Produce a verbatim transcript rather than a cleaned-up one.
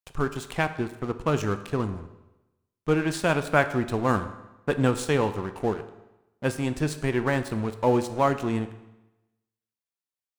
to purchase captives for the pleasure of killing them. But it is satisfactory to learn that no sales are recorded, as the anticipated ransom was always largely in